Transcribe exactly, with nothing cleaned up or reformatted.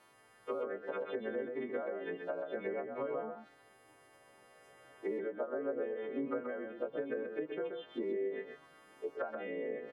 toda la instalación eléctrica y la instalación de gas nueva, eh, los arreglos de impermeabilización de desechos que están eh,